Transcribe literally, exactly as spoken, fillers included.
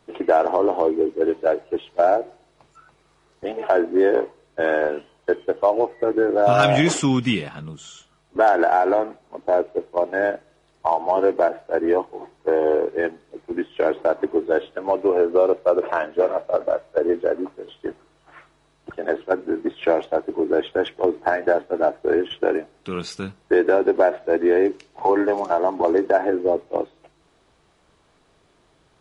که در حال حاضر داره در کشور این قضیه اتفاق افتاده و همینجوری سعودیه هنوز. بله الان متاسفانه آمار بستری ها تو بیست و چهار ساعت گذشته ما دو هزار و صد و پنجاه نفر بستری جدید داشتیم که نسبت به بیست و چهار ساعت گذشتهش باز پنج درصد افزایش داریم. درسته. تعداد بستری های کلمون الان بالای ده هزار تاست.